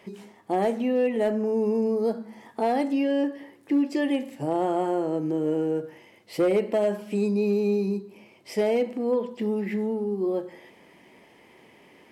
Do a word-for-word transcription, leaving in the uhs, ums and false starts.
Adieu l'amour, adieu toutes les femmes, c'est pas fini, c'est pour toujours.